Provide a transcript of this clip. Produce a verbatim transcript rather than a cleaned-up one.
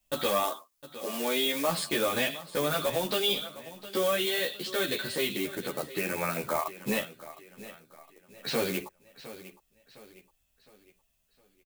とは思いますけどね。でもなんか本当にとはいえ一人で稼いでいくとかっていうのもなんかね、正直正直